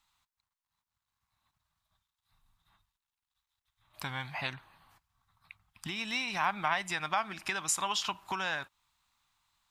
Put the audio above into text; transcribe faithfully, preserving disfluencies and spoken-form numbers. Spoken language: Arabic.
تمام، حلو. ليه ليه يا عم؟ عادي، انا بعمل كده، بس انا بشرب كولا.